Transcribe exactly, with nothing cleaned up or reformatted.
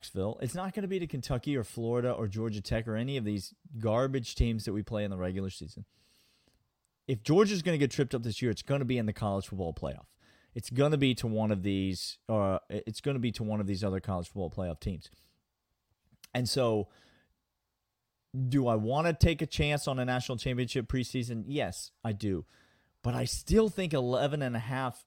Knoxville. It's not going to be to Kentucky or Florida or Georgia Tech or any of these garbage teams that we play in the regular season. If Georgia's going to get tripped up this year, it's going to be in the college football playoff. It's going to be to one of these. Uh, it's going to be to one of these other college football playoff teams. And so, do I want to take a chance on a national championship preseason? Yes, I do. But I still think eleven and a half